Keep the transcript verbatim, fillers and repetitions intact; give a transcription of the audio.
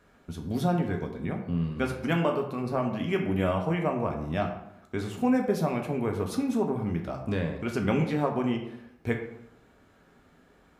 그래서 무산이 되거든요. 음. 그래서 분양받았던 사람들 이게 뭐냐, 허위 광고 아니냐. 그래서 손해배상을 청구해서 승소를 합니다. 네. 그래서 명지학원이